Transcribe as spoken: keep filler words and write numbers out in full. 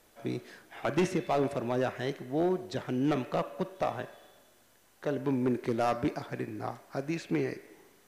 हदीस पाक में फरमाया है कि वो जहन्नम का कुत्ता है, कल्बुम मिन किलाबि अहलिन नार, हदीस में है।